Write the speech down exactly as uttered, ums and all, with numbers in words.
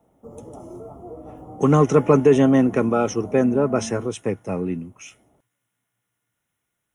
Un altre plantejament que em va sorprendre va ser respecte al Linux.